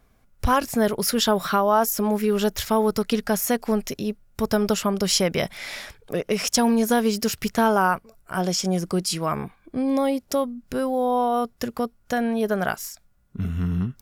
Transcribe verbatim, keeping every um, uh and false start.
Partner usłyszał hałas, mówił, że trwało to kilka sekund i potem doszłam do siebie. Chciał mnie zawieźć do szpitala, ale się nie zgodziłam. No i to było tylko ten jeden raz. Mhm.